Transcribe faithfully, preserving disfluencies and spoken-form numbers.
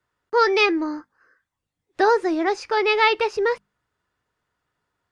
本年もどうぞよろしくお願いいたします。